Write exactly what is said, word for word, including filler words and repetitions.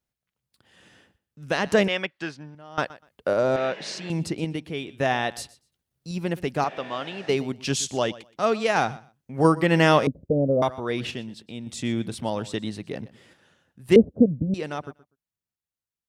That dynamic does not uh, seem to indicate that even if they got the money, they would just like, oh yeah, we're going to now expand our operations into the smaller cities again. This could be an opportunity